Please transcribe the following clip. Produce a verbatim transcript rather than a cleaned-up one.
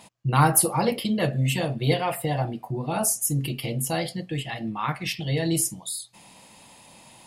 Nahezu alle Kinderbücher Vera Ferra-Mikuras sind gekennzeichnet durch einen magischen Realismus.